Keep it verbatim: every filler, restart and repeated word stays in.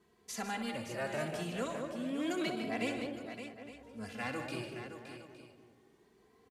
De esa manera queda tranquilo, no me negaré. No es raro que...